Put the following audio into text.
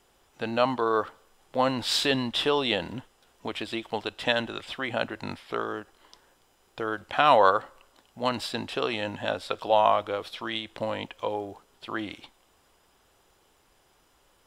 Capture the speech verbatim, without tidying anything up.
the number one centillion, which is equal to ten to the three hundred third third power, one centillion has a log of three point zero three.